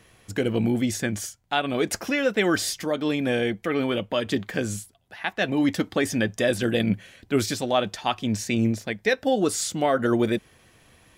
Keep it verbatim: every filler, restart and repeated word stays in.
as good of a movie since, I don't know, it's clear that they were struggling, uh, struggling with a budget because half that movie took place in the desert and there was just a lot of talking scenes. Like, Deadpool was smarter with it.